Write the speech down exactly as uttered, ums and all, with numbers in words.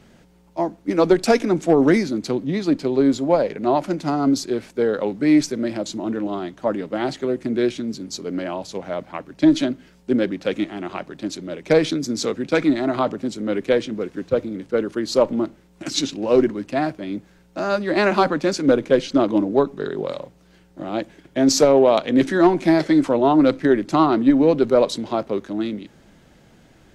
are, you know, they're taking them for a reason, to, usually to lose weight. And oftentimes, if they're obese, they may have some underlying cardiovascular conditions, and so they may also have hypertension. They may be taking antihypertensive medications. And so if you're taking an antihypertensive medication, but if you're taking an ephedra-free supplement that's just loaded with caffeine, uh, your antihypertensive medication is not going to work very well. All right? And so, uh, and if you're on caffeine for a long enough period of time, you will develop some hypokalemia.